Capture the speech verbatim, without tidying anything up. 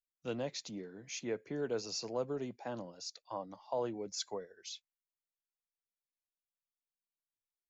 The next year, she appeared as a celebrity panelist on "Hollywood Squares".